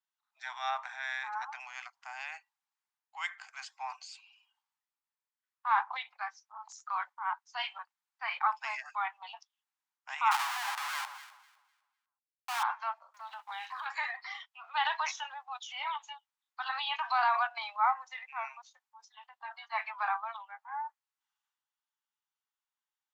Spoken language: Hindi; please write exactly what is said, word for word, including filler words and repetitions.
जवाब है जहाँ तक मुझे लगता है क्विक रिस्पॉन्स। हाँ क्विक रिस्पॉन्स गॉड, हाँ सही बात, सही आपका एक पॉइंट मिला। हाँ हाँ दो दो दो पॉइंट। मेरा क्वेश्चन भी पूछिए मुझे, मतलब ये तो बराबर नहीं हुआ, मुझे भी थोड़ा क्वेश्चन पूछ लेते तभी जाके बराबर होगा ना।